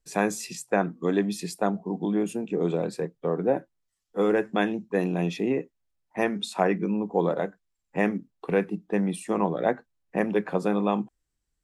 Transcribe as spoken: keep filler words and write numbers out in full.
sen sistem, öyle bir sistem kurguluyorsun ki özel sektörde öğretmenlik denilen şeyi hem saygınlık olarak hem pratikte misyon olarak hem de kazanılan